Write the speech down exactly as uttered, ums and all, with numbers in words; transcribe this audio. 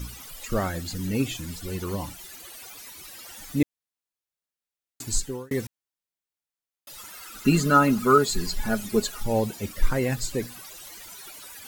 tribes, and nations later on. The story of these nine verses have what's called a chiastic